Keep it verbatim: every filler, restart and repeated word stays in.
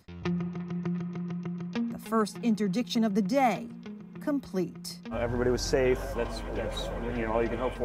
The first interdiction of the day complete. Uh, everybody was safe. That's, that's you know, all you can hope for.